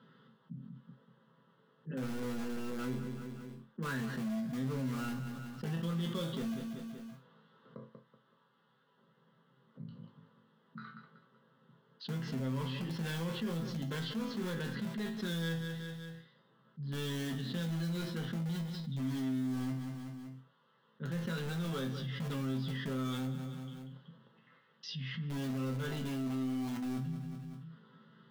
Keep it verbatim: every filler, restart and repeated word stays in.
Euh, ouais, mais bon, bah, ça dépend de l'époque. Je crois que c'est l'aventure, c'est l'aventure aussi. Bah, je pense que ouais, la triplette euh, de, de Seigneur des Anneaux slash Hobbit du... Après, Seigneur des Anneaux, ouais, si je suis dans le... Si je suis, euh, si je suis dans la vallée des...